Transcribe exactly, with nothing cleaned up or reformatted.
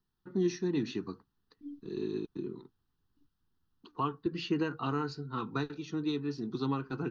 Önce şöyle bir şey bak. Ee, Farklı bir şeyler ararsın. Ha, belki şunu diyebilirsin. Bu zamana kadar